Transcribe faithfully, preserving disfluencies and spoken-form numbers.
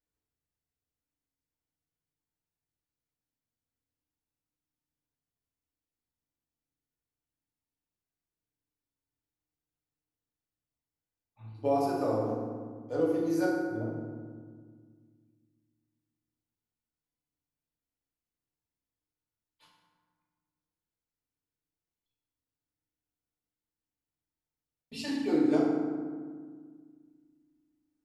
Bahset abi. Ben o filmi izlemedim ya. Bir şey söyleyeceğim.